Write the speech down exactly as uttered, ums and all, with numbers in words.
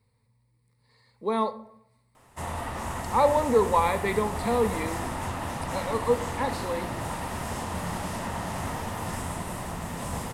Well, I wonder why they don't tell you, uh, or, or actually,